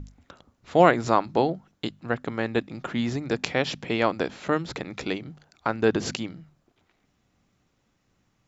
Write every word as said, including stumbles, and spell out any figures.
For example, it recommended increasing the cash payout that firms can claim under the scheme.